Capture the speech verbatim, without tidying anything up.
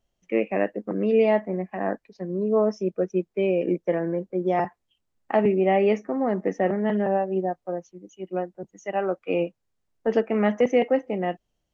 que dejar a tu familia, te dejar a tus amigos y pues irte literalmente ya a vivir ahí. Es como empezar una nueva vida, por así decirlo. Entonces era lo que, pues lo que más te hacía cuestionar